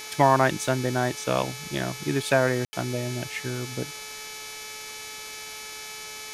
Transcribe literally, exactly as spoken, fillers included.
tomorrow night and Sunday night, so, you know, either Saturday or Sunday, I'm not sure, but